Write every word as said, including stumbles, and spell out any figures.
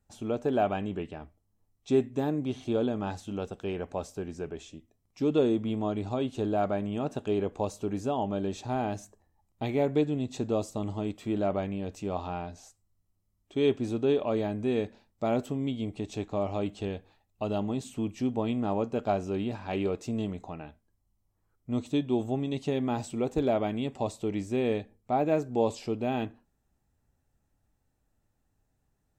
محصولات لبنی بگم. جداً بی خیال محصولات غیر پاستوریزه بشید. جدای بیماری هایی که لبنیات غیر پاستوریزه عاملش هست، اگر بدونید چه داستان هایی توی لبنیاتی ها هست، توی اپیزودهای آینده براتون میگیم که چه کارهایی که آدمای سودجو با این مواد غذایی حیاتی نمی کنن. نکته دوم اینه که محصولات لبنی پاستوریزه بعد از باز شدن